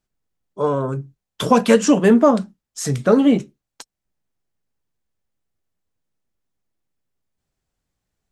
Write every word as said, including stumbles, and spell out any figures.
En trois quatre jours, même pas. C'est une dinguerie.